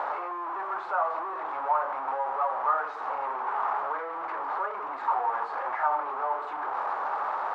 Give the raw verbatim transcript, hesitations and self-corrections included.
In different styles of music, you want to be more well-versed in where you can play these chords and how many notes you can